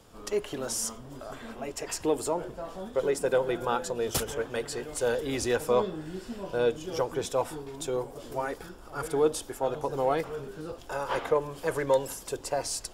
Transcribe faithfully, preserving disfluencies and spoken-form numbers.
ridiculous uh, latex gloves on, but at least they don't leave marks on the instrument, so it makes it uh, easier for uh, Jean-Christophe to wipe afterwards before they put them away. Uh, I come every month to test